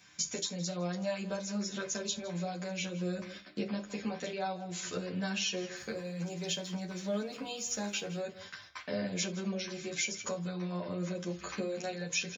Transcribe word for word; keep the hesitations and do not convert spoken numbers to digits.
działania i bardzo zwracaliśmy uwagę, żeby jednak tych materiałów naszych nie wieszać w niedozwolonych miejscach, żeby, żeby możliwie wszystko było według najlepszych